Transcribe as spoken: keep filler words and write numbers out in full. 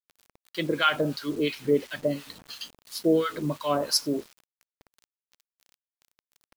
kindergarten through eighth grade attend Fort McCoy School.